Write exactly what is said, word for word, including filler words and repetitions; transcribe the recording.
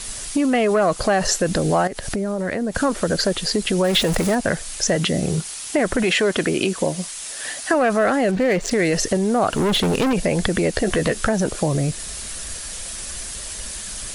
"You may well class the delight, the honor, and the comfort of such a situation together," said Jane. "They are pretty sure to be equal. However, I am very serious in not wishing anything to be attempted at present for me."